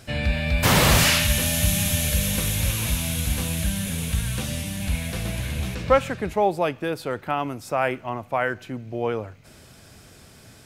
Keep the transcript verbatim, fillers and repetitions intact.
Pressure controls like this are a common sight on a fire tube boiler.